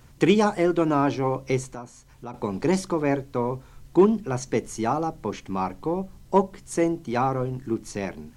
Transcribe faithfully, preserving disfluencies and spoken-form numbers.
Tria eldonaĵo estas la kongreskoverto kun la speciala poŝtmarko okcent jarojn Lucern.